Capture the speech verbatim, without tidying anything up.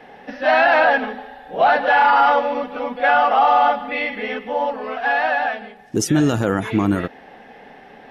ودعوتك ربي بقرآن. بسم الله الرحمن الرحيم.